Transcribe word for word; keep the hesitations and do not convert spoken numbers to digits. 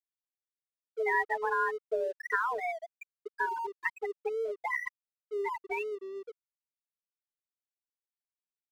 you know, as I went on to college, um, I continued that in that vein.